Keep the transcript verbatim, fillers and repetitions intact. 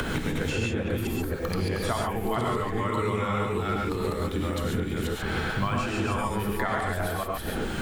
Het zou gewoon maar als je dan over elkaar hebt,